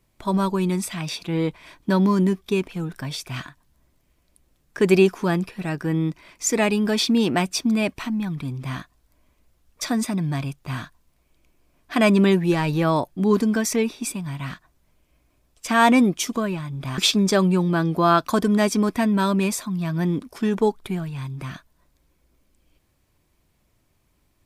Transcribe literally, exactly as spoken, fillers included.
범하고 있는 사실을 너무 늦게 배울 것이다. 그들이 구한 쾌락은 쓰라린 것임이 마침내 판명된다. 천사는 말했다. 하나님을 위하여 모든 것을 희생하라. 자아는 죽어야 한다. 신적 욕망과 거듭나지 못한 마음의 성향은 굴복되어야 한다.